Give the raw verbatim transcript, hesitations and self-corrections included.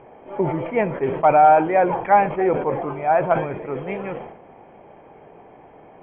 suficientes para darle alcance y oportunidades a nuestros niños